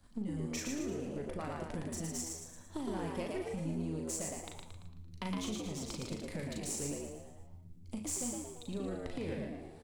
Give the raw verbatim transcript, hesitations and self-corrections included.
No, truly, replied the princess. I like everything in you except... And she hesitated courteously. Except your appearance.